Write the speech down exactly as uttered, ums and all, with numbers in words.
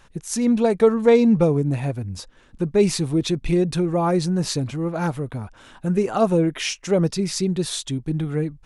It seemed like a rainbow in the heavens, the base of which appeared to rise in the centre of Africa, and the other extremity seemed to stoop into great